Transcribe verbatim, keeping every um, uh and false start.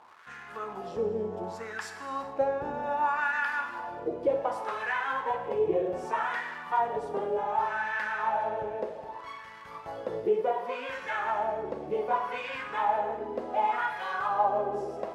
Vamos juntos escutar o que a pastoral da criança vai nos falar. Viva a vida, viva a vida, é a voz